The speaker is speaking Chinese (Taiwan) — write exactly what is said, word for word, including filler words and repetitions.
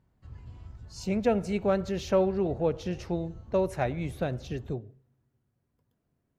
行政机关之收入或支出都采预算制度。